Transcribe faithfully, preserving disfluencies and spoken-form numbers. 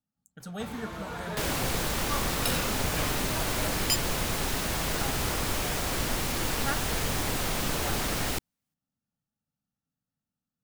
It's a way for your program to...